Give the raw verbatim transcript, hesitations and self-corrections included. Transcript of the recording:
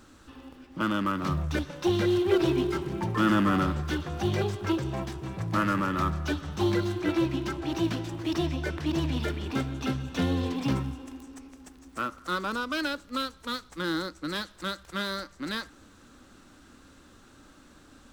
Mana mana. Mana mana. Mana mana.